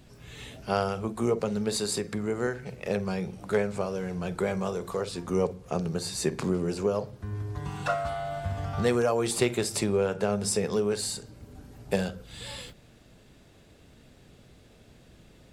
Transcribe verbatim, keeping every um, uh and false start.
uh, who grew up on the Mississippi River, and my grandfather and my grandmother, of course, who grew up on the Mississippi River as well. And they would always take us to uh, down to Saint Louis. Uh,